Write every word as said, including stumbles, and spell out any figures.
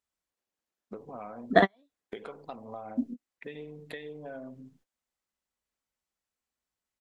Đúng rồi. Đấy. Thì có thành là cái cái uh,